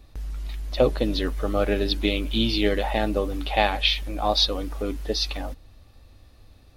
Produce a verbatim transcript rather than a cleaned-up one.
Tokens are promoted as being easier to handle than cash and also include discounts.